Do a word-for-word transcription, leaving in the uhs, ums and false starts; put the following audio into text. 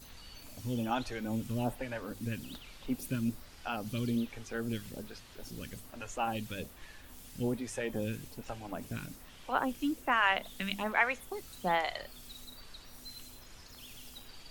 holding on to, and the, the last thing that, that keeps them uh, voting conservative, uh, just this is like a, an aside, but what would you say to, to someone like that? Well, I think that, I mean, I, I respect that